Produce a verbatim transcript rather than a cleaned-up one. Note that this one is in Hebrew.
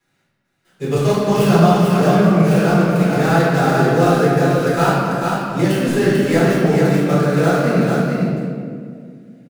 ובסוף כמו שאמרנו, גם הממשלה מציגה את האירוע הזה כאן, יש לזה פגיעה משמעותית בכלכלה הפיננסית.